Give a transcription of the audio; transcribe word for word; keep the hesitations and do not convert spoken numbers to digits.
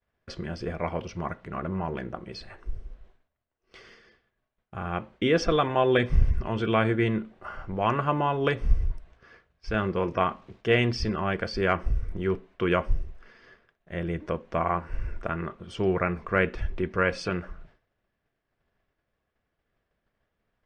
siihen rahoitusmarkkinoiden mallintamiseen. I S L-malli on sillä hyvin vanha malli. Se on tuolta Keynesin aikaisia juttuja, eli tota, tämän suuren Great Depression